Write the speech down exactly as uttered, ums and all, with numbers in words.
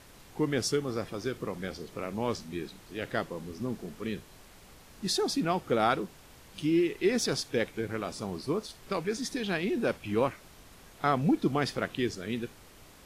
começamos a fazer promessas para nós mesmos e acabamos não cumprindo, isso é um sinal claro que esse aspecto em relação aos outros talvez esteja ainda pior. Há muito mais fraqueza ainda,